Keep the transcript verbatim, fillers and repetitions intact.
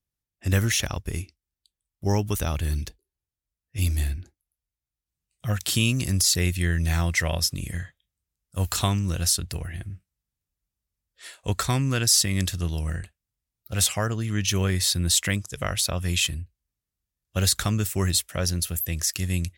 and ever shall be, world without end. Amen. Our King and Savior now draws near. O come, let us adore him. O come, let us sing unto the Lord. Let us heartily rejoice in the strength of our salvation. Let us come before his presence with thanksgiving